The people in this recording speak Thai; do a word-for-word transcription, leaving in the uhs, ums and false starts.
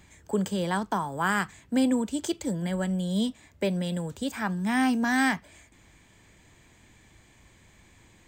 คุณเคเล่าต่อว่าเมนูที่คิดถึงในวันนี้เป็นเมนูที่ทำง่ายมาก